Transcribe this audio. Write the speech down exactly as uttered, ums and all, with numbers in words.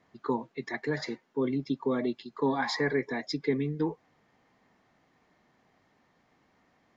eta klase politikoarekiko haserre eta atxikimendu